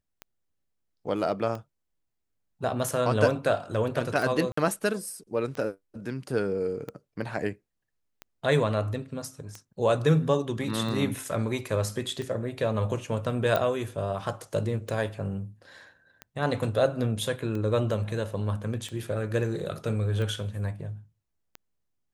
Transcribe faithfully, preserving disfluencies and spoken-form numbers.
ولا قبلها؟ لا اه مثلا لو انت انت لو انت انت هتتخرج. قدمت ماسترز ولا انت قدمت آه، منحة ايه؟ ايوه انا قدمت ماسترز وقدمت برضه بي اتش دي امم. في امريكا، بس بي اتش دي في امريكا انا ما كنتش مهتم بيها قوي، فحتى التقديم بتاعي كان يعني كنت بقدم بشكل راندم كده، فما اهتمتش بيه، فجالي اكتر من ريجكشن هناك يعني.